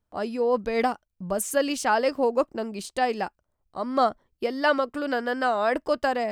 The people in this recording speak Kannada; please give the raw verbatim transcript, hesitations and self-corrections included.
ಅಯ್ಯೋ ಬೇಡ, ಬಸ್ಸಲ್ಲಿ ಶಾಲೆಗ್ ಹೋಗೋಕ್ ನಂಗಿಷ್ಟ ಇಲ್ಲ. ಅಮ್ಮ, ಎಲ್ಲ ಮಕ್ಳು ನನ್ನನ್ನ ಆಡ್ಕೊತಾರೆ.